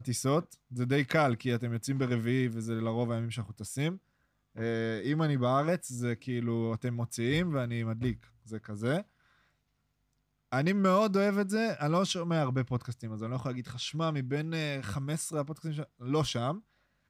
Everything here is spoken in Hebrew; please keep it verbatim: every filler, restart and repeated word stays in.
טיסות, זה די קל, כי אתם יוצאים ברביעי, וזה לרוב הימים שאנחנו טסים. אם אני בארץ, זה כאילו, אתם מוציאים, ואני מדליק, זה כזה. אני מאוד אוהב את זה, אני לא שומע הרבה פודקאסטים, אז אני לא יכול להגיד לך, שמע, מבין חמש עשרה הפודקאסטים, לא שם,